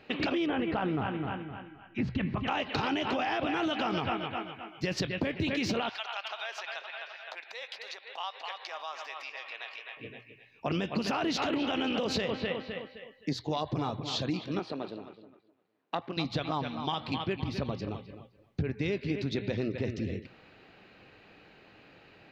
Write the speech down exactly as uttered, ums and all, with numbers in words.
कमी ना निकालना, इसके बकाए खाने को ऐब ना लगाना। जैसे बेटी की सलाह करता था वैसे कर, फिर देख तुझे बाप क्या क्या आवाज देती है कि नहीं। और मैं गुजारिश करूंगा नंदों से, इसको अपना शरीक ना समझना, अपनी जगह माँ की बेटी समझना। फिर देख ये तुझे बहन कहती है।